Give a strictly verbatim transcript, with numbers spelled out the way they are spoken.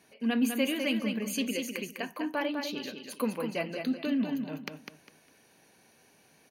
Una misteriosa e incomprensibile scritta compare in cielo, sconvolgendo tutto il mondo.